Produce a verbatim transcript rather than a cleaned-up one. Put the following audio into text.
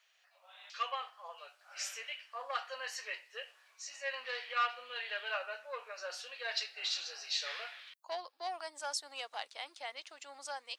Kaban almak istedik. Allah da nasip etti. Sizlerin de yardımlarıyla beraber bu organizasyonu gerçekleştireceğiz inşallah. Kol bu organizasyonu yaparken kendi çocuğumuza ne